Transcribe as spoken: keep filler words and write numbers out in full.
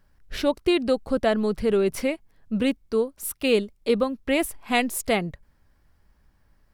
শক্তির দক্ষতার মধ্যে রয়েছে বৃত্ত, স্কেল এবং প্রেস হ্যান্ডস্ট্যান্ড।